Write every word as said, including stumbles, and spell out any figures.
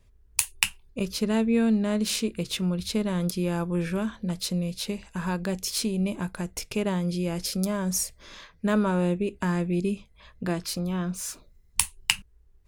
Ekirabyo narishi ekimuri ky'erangi ya bujwa na kinekye ahagati kiine akati k'erangi ya kinyaatsi n'amababi abiri ga kinyaatsi.